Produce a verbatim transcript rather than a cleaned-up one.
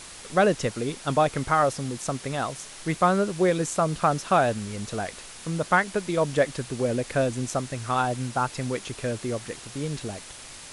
Relatively, and by comparison with something else, we find that the will is sometimes higher than the intellect, from the fact that the object of the will occurs in something higher than that in which occurs the object of the intellect.